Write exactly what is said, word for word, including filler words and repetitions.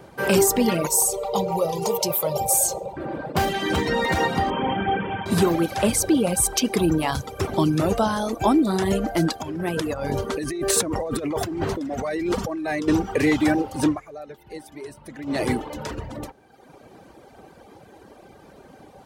S B S, a world of difference. You're with S B S Tigrinya on mobile, online and on radio. زي تسمعوا لكم موبايل أونلاين راديو زم حلال في إس بي إس تقرينيا.